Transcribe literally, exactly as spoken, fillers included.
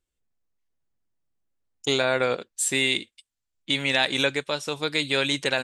Claro, sí. Y mira, y lo que pasó fue que yo literalmente